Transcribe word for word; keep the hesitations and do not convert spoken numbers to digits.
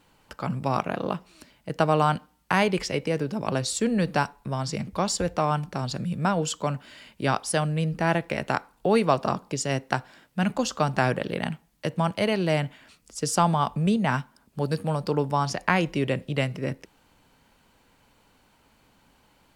matkan varrella. Että tavallaan äidiksi ei tietyllä tavalla synnytä, vaan siihen kasvetaan, tämä on se mihin mä uskon, ja se on niin tärkeää oivaltaakin se, että mä en ole koskaan täydellinen, että mä oon edelleen se sama minä, mutta nyt mulla on tullut vaan se äitiyden identiteetti.